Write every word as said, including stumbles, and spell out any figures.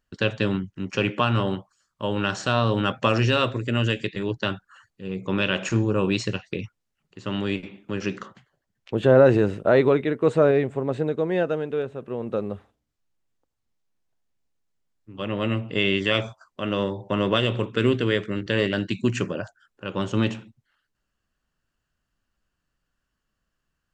hacerte un, un choripán o un, o un asado, una parrillada, ¿por qué no? Ya que te gustan eh, comer achura o vísceras que, que son muy, muy ricos. Muchas gracias. Hay cualquier cosa de información de comida, también te voy a estar preguntando. Bueno, bueno, eh, ya cuando, cuando vaya por Perú te voy a preguntar el anticucho para, para consumir.